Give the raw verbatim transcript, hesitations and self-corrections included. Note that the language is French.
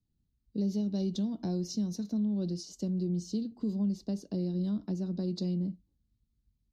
L'Azerbaïdjan a aussi un certain nombre de systèmes de missiles couvrant l'espace aérien azerbaïdjanais.